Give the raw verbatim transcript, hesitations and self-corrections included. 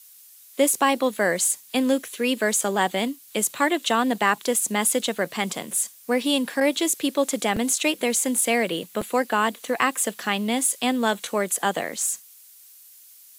This Bible verse, in Luke three verse eleven, is part of John the Baptist's message of repentance, where he encourages people to demonstrate their sincerity before God through acts of kindness and love towards others.